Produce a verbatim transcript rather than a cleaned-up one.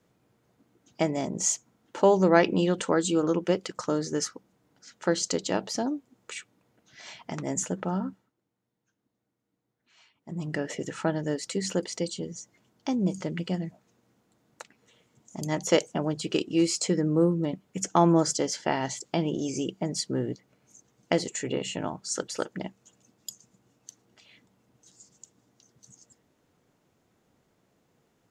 and then pull the right needle towards you a little bit to close this first stitch up some, and then slip off, and then go through the front of those two slip stitches and knit them together. And that's it. And once you get used to the movement, it's almost as fast and easy and smooth as a traditional slip slip knit.